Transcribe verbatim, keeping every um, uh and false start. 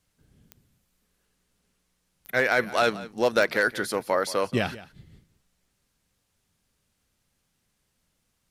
I I, I, I love that character so far. So yeah.